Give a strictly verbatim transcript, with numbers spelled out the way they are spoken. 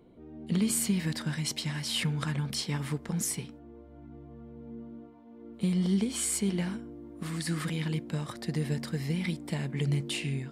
Laissez votre respiration ralentir vos pensées et laissez-la vous ouvrir les portes de votre véritable nature.